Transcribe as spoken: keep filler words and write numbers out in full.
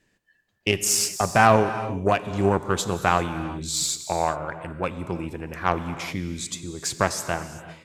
It's about what your personal values are and what you believe in and how you choose to express them.